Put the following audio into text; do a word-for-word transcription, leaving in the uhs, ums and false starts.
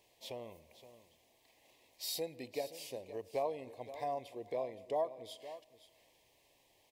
Sin begets sin. Rebellion compounds rebellion. Darkness